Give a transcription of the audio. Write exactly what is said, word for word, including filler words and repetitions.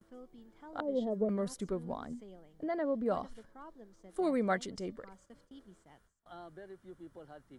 I will have one more stoop of wine, and then I will be off, before we march at daybreak. Uh, very few people had T V.